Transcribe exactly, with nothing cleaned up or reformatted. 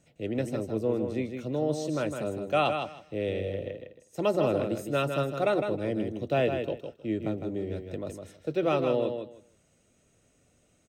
えー、皆さんご存知加納姉妹さんが、えーさまざまなリスナーさんからのこう悩みに答えるという番組をやってます。例えばあの